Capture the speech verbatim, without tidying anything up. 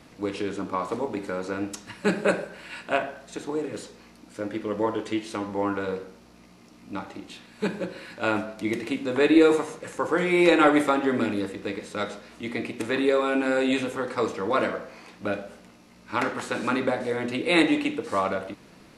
which is impossible because um, uh, it's just the way it is. Some people are born to teach, some are born to not teach. um, you get to keep the video for, for free, and I refund your money if you think it sucks. You can keep the video and uh, use it for a coaster, whatever. But one hundred percent money back guarantee, and you keep the product.